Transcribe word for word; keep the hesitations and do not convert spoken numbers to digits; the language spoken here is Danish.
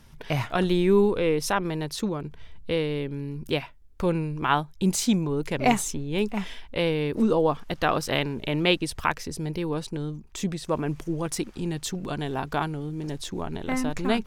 ja. og leve øh, sammen med naturen. Øh, ja, på en meget intim måde, kan man ja. sige. Ikke? Ja. Øh, Udover at der også er en, en magisk praksis, men det er jo også noget typisk, hvor man bruger ting i naturen, eller gør noget med naturen, eller ja, sådan. Ikke?